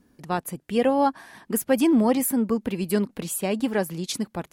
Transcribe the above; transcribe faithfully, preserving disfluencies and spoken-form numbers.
двадцать первого господин Моррисон был приведен к присяге в различных портфелях